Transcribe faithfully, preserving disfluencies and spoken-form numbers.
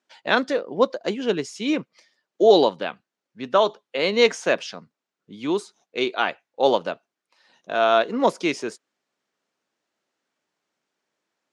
And uh, what I usually see, all of them, without any exception, use A I. All of them. Uh, in most cases,